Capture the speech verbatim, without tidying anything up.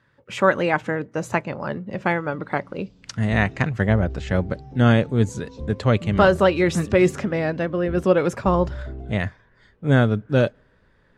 shortly after the second one, if I remember correctly. Yeah, I kind of forgot about the show, but no, it was the toy came Buzz out. Buzz Lightyear Space Command, I believe is what it was called. Yeah. No, the, the